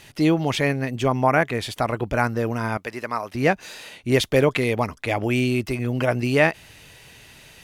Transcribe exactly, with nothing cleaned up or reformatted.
Diu mossèn Joan Mora que s'està recuperant d'una petita malaltia i espero que, bueno, que avui tingui un gran dia.